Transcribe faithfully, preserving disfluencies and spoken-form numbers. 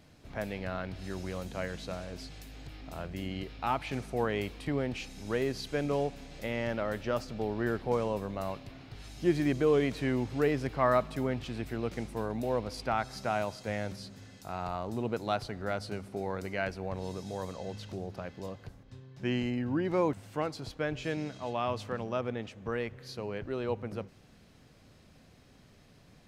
depending on your wheel and tire size. Uh, the option for a two inch raised spindle and our adjustable rear coilover mount gives you the ability to raise the car up two inches if you're looking for more of a stock style stance, uh, a little bit less aggressive for the guys that want a little bit more of an old school type look. The Revo front suspension allows for an eleven inch brake, so it really opens up